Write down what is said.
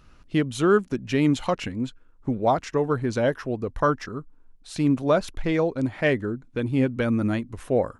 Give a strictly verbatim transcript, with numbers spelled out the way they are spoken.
He observed that James Hutchings, who watched over his actual departure, seemed less pale and haggard than he had been the night before.